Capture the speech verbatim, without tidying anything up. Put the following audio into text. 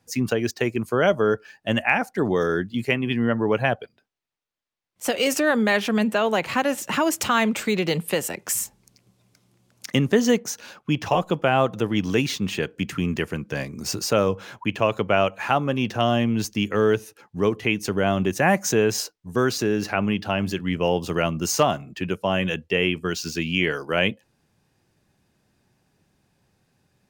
seems like it's taken forever. And afterward, you can't even remember what happened. So is there a measurement, though? Like, how does how is time treated in physics? In physics, we talk about the relationship between different things. So we talk about how many times the Earth rotates around its axis versus how many times it revolves around the sun to define a day versus a year, right?